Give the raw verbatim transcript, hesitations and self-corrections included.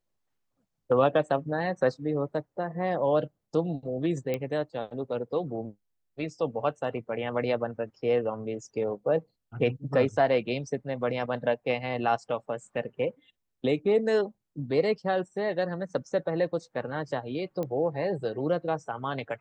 सुबह का सपना है, सच भी हो सकता है। और तुम मूवीज देखते हो चालू कर दो, मूवीज तो बहुत सारी बढ़िया बढ़िया बन रखी है zombies के ऊपर। एक कई सारे गेम्स इतने बढ़िया बन रखे हैं, लास्ट ऑफ अस करके। लेकिन मेरे ख्याल से अगर हमें सबसे पहले कुछ करना चाहिए तो वो है जरूरत का सामान इकट्ठा